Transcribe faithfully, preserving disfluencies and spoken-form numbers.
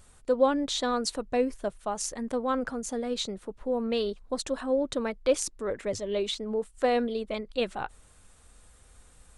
The one chance for both of us, and the one consolation for poor me, was to hold to my desperate resolution more firmly than ever.